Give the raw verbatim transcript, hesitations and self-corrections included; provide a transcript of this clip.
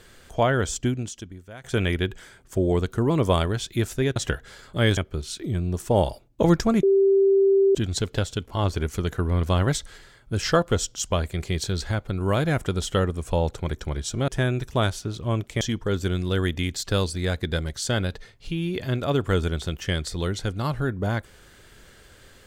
require students to be vaccinated for the coronavirus if they attend I campus in the fall. Over twenty students have tested positive for the coronavirus. The sharpest spike in cases happened right after the start of the fall twenty twenty semester. Attend classes on campus. C S U President Larry Dietz tells the Academic Senate he and other presidents and chancellors have not heard back